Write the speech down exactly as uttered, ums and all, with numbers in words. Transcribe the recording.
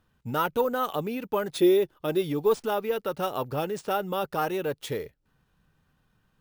નાટોના અમીર પણ છે અને યુગોસ્લાવિયા તથા અફઘાનિસ્તાનમાં કાર્યરત છે.